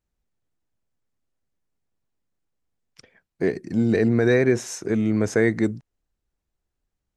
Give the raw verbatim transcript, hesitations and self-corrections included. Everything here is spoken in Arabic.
ال- المدارس، المساجد.